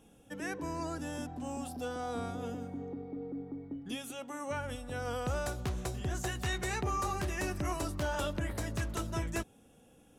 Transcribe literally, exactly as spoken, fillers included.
Тебе будет пусто, не забывай меня. Если тебе будет грустно, приходи туда, где